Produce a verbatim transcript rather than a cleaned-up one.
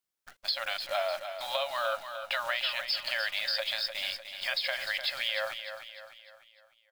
sort of uh, lower duration securities such as the U S Treasury two-year